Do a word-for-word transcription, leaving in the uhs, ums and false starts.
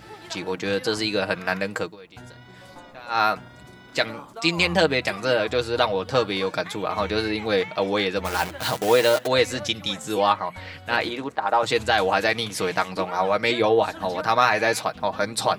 我觉得这是一个很难能可贵的精神。那讲今天特别讲这个，就是让我特别有感触，然后就是因为呃我也这么烂，我也的我也是井底之蛙哈。那一路打到现在，我还在溺水当中啊，我还没游完哦，我他妈还在喘哦，很喘